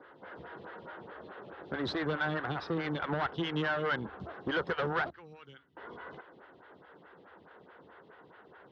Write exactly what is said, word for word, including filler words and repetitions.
And you see the name Hassan Mwakinyo, and you look at the record, and